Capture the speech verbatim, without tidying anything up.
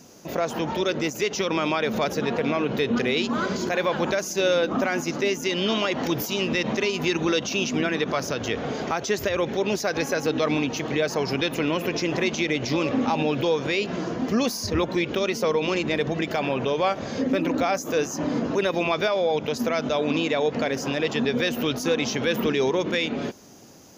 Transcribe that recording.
Infrastructură de zece ori mai mare față de terminalul T trei, care va putea să tranziteze numai puțin de trei virgulă cinci milioane de pasageri. Acest aeroport nu se adresează doar municipiului sau județul nostru, ci întregii regiuni a Moldovei, plus locuitorii sau românii din Republica Moldova, pentru că astăzi, până vom avea o autostradă a unirii a opt care să ne lege de vestul țării și vestul Europei,